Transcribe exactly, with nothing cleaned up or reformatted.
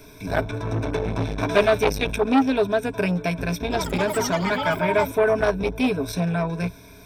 Apenas dieciocho mil de los más de treinta y tres mil aspirantes a una carrera fueron admitidos en la U D E.